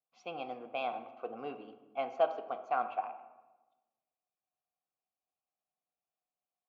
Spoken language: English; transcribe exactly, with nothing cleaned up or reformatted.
singing in the band for the movie and subsequent soundtrack.